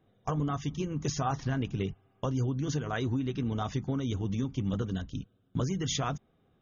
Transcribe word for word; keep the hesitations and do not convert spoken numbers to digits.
और मुनाफिकीन उनके साथ न निकले और यहूदियों से लड़ाई हुई, लेकिन मुनाफिकों ने यहूदियों की मदद न की। मजीद इरशाद,